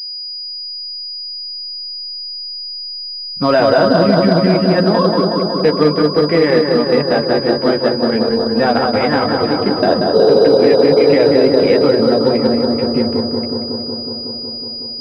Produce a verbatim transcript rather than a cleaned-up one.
No, la verdad, no, yo, yo, yo diría no, de pronto porque no sé, tal tal vez por estar moviendo, le da la pena, pero qué tal, tú puedes quedarse quieto en una posición de mucho tiempo.